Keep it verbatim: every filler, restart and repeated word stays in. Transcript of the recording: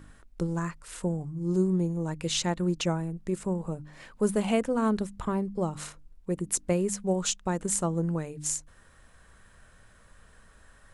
black form looming like a shadowy giant before her was the headland of Pine Bluff, with its base washed by the sullen waves.